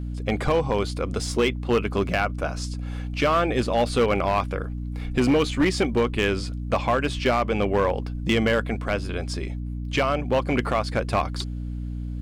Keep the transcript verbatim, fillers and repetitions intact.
and co-host of the Slate Political Gabfest. John is also an author. His most recent book is The Hardest Job in the World, The American Presidency. John, welcome to Crosscut Talks.